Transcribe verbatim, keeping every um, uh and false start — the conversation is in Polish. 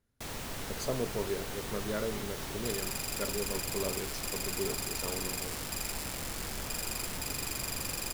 Tak samo powie, jak nad jarem i nad strumieniem karmiował królowiec, powodując niesamą nową.